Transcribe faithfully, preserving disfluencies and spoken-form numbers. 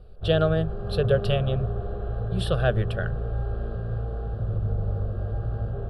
"Gentlemen," said D'Artagnan, "you shall have your turn."